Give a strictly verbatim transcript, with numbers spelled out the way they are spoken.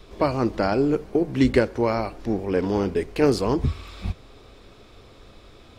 parentale obligatoire pour les moins de quinze ans.